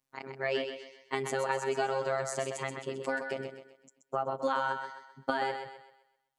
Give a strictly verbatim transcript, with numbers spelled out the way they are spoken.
right? And so as we got older, our study time became work and blah, blah, blah. But